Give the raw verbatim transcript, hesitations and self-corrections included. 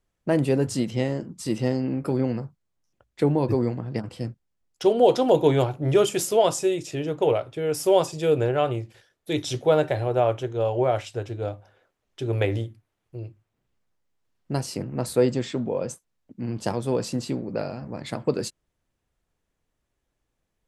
那你觉得几天几天够用呢？周末够用吗？两天？周末周末够用啊，你就去斯旺西其实就够了，就是斯旺西就能让你最直观的感受到这个威尔士的这个这个美丽。嗯，那行，那所以就是我，嗯，假如说我星期五的晚上或者